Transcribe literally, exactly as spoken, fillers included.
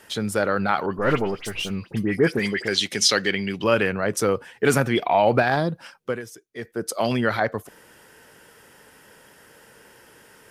attritions that are not regrettable attrition can be a good thing because you can start getting new blood in, right? So it doesn't have to be all bad, but it's if it's only your high performance